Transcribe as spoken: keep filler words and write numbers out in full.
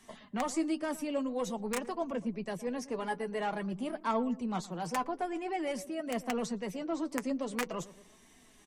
Nos indica cielo nuboso cubierto con precipitaciones que van a tender a remitir a últimas horas. La cota de nieve desciende hasta los setecientos ochocientos metros.